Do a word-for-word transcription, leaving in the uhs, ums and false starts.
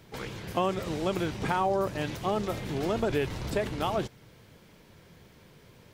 Unlimited power and unlimited technology.